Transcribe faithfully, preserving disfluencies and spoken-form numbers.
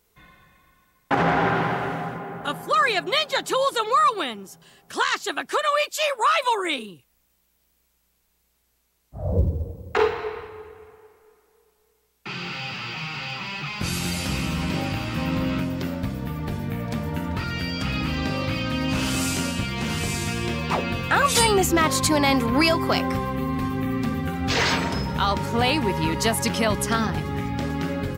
A flurry of ninja tools and whirlwinds! Clash of a Kunoichi rivalry! I'll bring this match to an end real quick. I'll play with you just to kill time.